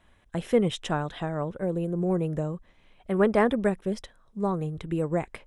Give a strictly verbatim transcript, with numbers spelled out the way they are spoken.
I finished Childe Harold early in the morning, though, and went down to breakfast, longing to be a wreck.